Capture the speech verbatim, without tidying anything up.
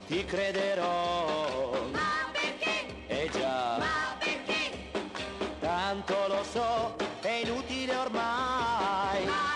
Ti crederò. Ma perché? Eh già. Ma perché? Tanto lo so, è inutile ormai. Ma